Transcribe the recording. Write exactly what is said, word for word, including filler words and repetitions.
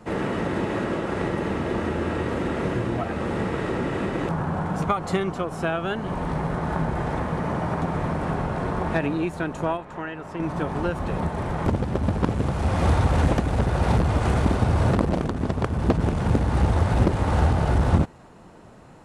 It's about ten till seven. Heading east on twelve, tornado seems to have lifted.